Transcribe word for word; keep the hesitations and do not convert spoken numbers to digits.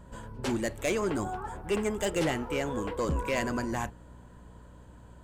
Gulat kayo, no? Ganyan kagalante ang Munton, kaya naman lahat